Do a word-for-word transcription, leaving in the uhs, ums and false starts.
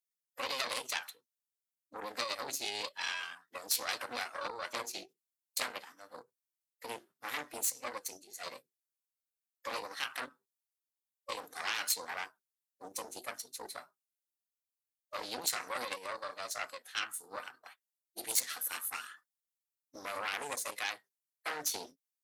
cái này là giảm thiểu无论个好似啊梁朝偉咁又好，或者好似張美蘭都好，佢哋慢慢變成一個政治勢力。咁你用黑金，你用台灣客算係嘛？用政治金錢操作，嚟掩藏咗佢哋嗰個嘅所謂嘅貪腐嘅行為，而變成合法化。唔係話呢個世界金錢